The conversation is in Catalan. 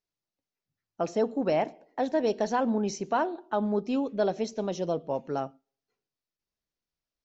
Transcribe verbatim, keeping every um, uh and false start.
El seu cobert esdevé casal municipal amb motiu de la festa major del poble.